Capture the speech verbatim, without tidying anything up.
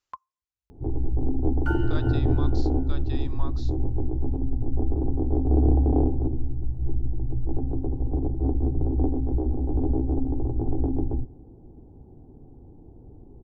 Катя и Макс, Катя и Макс.